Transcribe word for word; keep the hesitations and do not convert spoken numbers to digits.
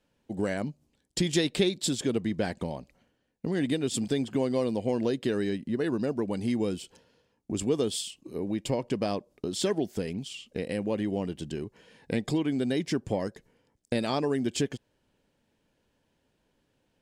program, T J Cates is going to be back on. And we're going to get into some things going on in the Horn Lake area. You may remember when he was was with us, uh, we talked about uh, several things and, and what he wanted to do, including the nature park and honoring the Chickasaw.